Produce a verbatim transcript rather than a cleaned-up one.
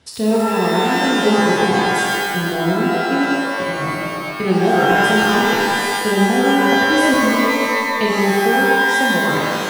Stir fry in one minute, in one in another, in another, in another, in another, in another,